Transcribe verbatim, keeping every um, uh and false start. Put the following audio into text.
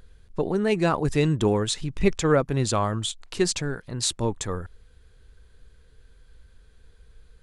But when they got within doors, he picked her up in his arms, kissed her, and spoke to her.